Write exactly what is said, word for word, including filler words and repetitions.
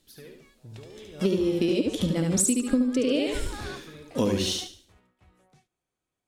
w w w punkt kindermusik punkt de euch